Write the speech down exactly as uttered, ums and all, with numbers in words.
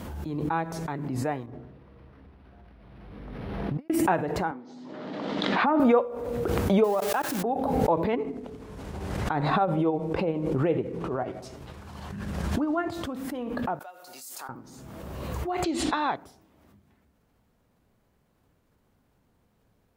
in art and design. These are the terms. Have your, your art book open and have your pen ready to write. We want to think about these terms. What is art?